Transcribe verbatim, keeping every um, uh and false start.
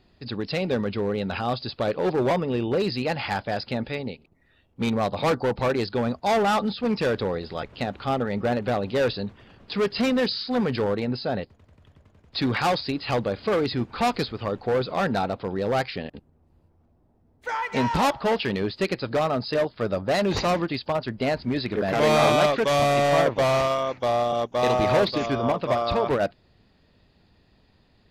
to retain their majority in the House despite overwhelmingly lazy and half-assed campaigning. Meanwhile, the Hardcore Party is going all out in swing territories like Camp Connery and Granite Valley Garrison to retain their slim majority in the Senate. Two House seats held by furries who caucus with hardcores are not up for re-election. In pop culture news, tickets have gone on sale for the Vanu Sovereignty-sponsored dance music event, Electric Carnival. It'll be hosted through the month of October at